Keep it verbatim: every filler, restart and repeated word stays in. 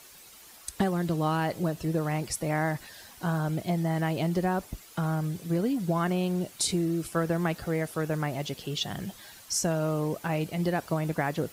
I learned a lot, went through the ranks there. Um, and then I ended up um, really wanting to further my career, further my education. So I ended up going to graduate